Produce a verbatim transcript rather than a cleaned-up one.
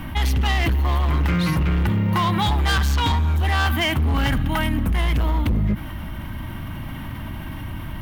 espejos, como una sombra de cuerpo entero.